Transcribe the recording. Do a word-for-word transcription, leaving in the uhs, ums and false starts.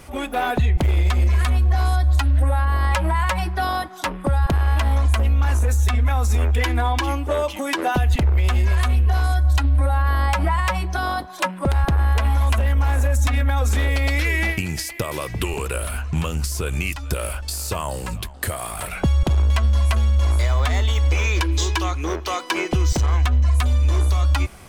cuidar de mim. I don't cry, I don't cry. Sem mais esse melzinho, quem não mandou cuidar de mim. I don't cry, I don't cry. Não tem mais esse melzinho. Instaladora Mansanita Soundcar. É o L B no toque, no toque do som. No toque.